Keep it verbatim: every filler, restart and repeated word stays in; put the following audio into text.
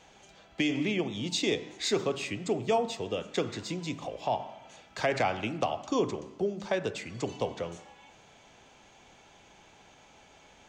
并利用一切适合群众要求的政治经济口号，开展领导各种公开的群众斗争。